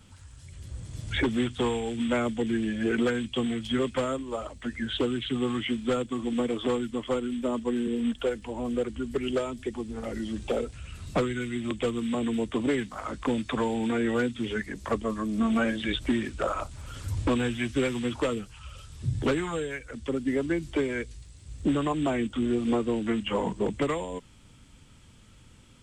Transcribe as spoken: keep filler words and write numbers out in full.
si è visto un Napoli lento nel giro palla, perché se avesse velocizzato come era solito fare il Napoli un tempo quando era più brillante poteva risultare, avere il risultato in mano molto prima contro una Juventus che proprio non, non è esistita non è esistita come squadra. La Juve praticamente non ha mai entusiasmato per il gioco, però